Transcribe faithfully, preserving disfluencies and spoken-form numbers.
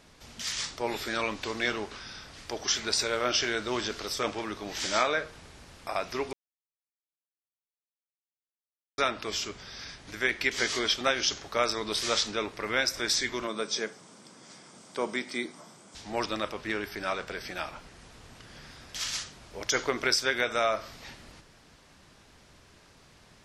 polufinalnom turniru pokušati da se revanšira i da uđe pred svojom publikom u finale, a drugo to su dve ekipe koje su najviše pokazale u dosadašnjem delu prvenstva i sigurno da će to biti možda na papiru i finale pre finala. Očekujem pre svega da